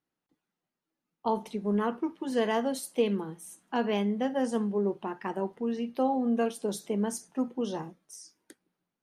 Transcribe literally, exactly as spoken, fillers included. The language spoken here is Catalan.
El tribunal proposarà dos temes, havent de desenvolupar cada opositor un dels dos temes proposats.